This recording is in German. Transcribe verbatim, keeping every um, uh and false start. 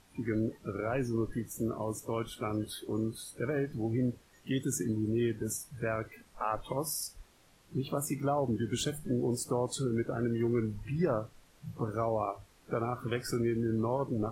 Reisenotizen aus Deutschland und der Welt. Wohin geht es in die Nähe des Berg Athos? Nicht, was Sie glauben. Wir beschäftigen uns dort mit einem jungen Bierbrauer. Danach wechseln wir in den Norden nach